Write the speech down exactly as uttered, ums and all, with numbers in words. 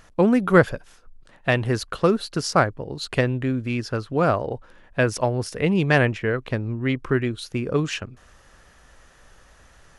Only Griffith and his close disciples can do these as well as almost any manager can reproduce the ocean.